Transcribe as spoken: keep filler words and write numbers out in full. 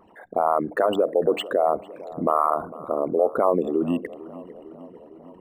A každá pobočka má lokálnych ľudí,